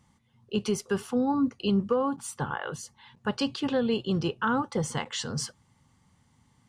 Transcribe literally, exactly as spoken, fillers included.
It is performed in both styles, particularly in the outer sections.